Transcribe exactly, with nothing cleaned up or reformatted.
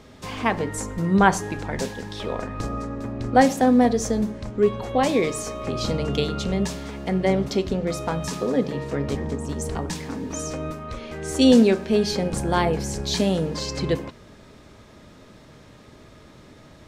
Habits must be part of the cure. Lifestyle medicine requires patient engagement and them taking responsibility for their disease outcomes. Seeing your patients' lives change to the